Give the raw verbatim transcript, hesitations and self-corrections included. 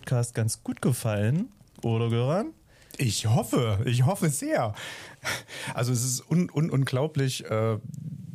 Podcast ganz gut gefallen, oder Göran? Ich hoffe, ich hoffe sehr. Also es ist un- un- unglaublich, äh,